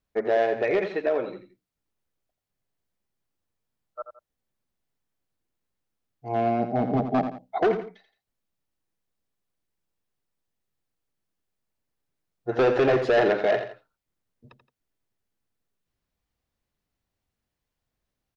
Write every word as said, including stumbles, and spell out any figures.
ده ده قرش ده ولا ايه؟ حوت. طلعت سهلة فعلا.